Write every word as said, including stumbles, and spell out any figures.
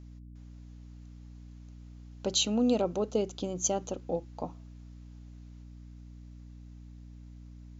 почему не работает кинотеатр okko